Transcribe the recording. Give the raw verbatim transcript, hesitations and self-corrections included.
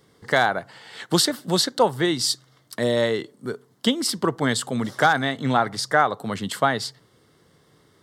Cara, você, você talvez... É, quem se propõe a se comunicar, né, em larga escala, como a gente faz,